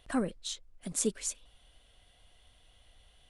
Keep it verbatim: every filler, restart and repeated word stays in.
courage, and secrecy.